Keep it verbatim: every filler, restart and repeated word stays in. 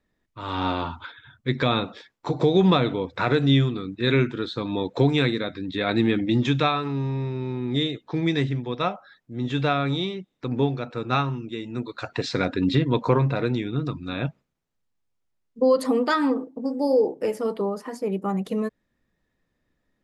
아, 그러니까 그, 그것 말고 다른 이유는 예를 들어서 뭐 공약이라든지 아니면 민주당이 국민의힘보다 민주당이 또 뭔가 더 나은 게 있는 것 같아서라든지 뭐 그런 다른 이유는 없나요? 뭐 정당 후보에서도 사실 이번에 김문수